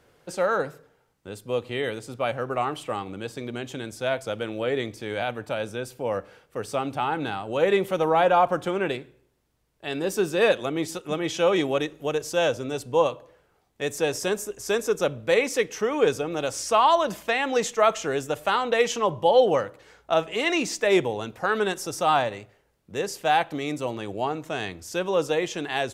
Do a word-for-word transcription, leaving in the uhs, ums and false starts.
This Earth, this book here, this is by Herbert Armstrong, The Missing Dimension in Sex. I've been waiting to advertise this for, for some time now, waiting for the right opportunity. And this is it. Let me, let me show you what it, what it says in this book. It says, since, since it's a basic truism that a solid family structure is the foundational bulwark of any stable and permanent society, this fact means only one thing. Civilization as